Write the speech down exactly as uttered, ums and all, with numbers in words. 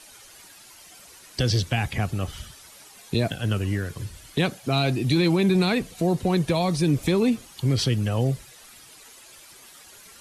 Does his back have enough? Yeah, another year in him. Yep. Uh, do they win tonight? Four-point dogs in Philly? I'm going to say no.